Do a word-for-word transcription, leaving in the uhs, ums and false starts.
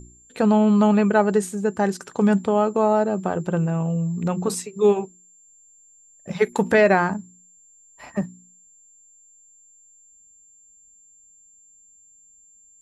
Porque eu não, não lembrava desses detalhes que tu comentou agora, Bárbara. Não, não consigo recuperar.